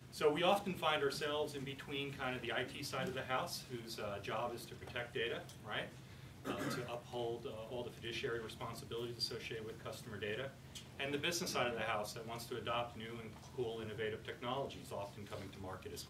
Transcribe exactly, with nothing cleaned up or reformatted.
So we often find ourselves in between kind of the I T side of the house, whose uh, job is to protect data, right? Uh, to uphold uh, all the fiduciary responsibilities associated with customer data, and the business side of the house that wants to adopt new and cool, innovative technologies, often coming to market as